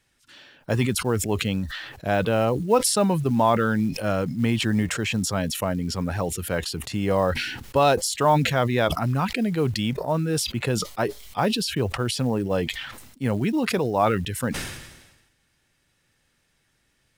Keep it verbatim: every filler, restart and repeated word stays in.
I think it's worth looking at uh, what's some of the modern uh, major nutrition science findings on the health effects of tea are. But strong caveat, I'm not going to go deep on this because I, I just feel personally like, you know, we look at a lot of different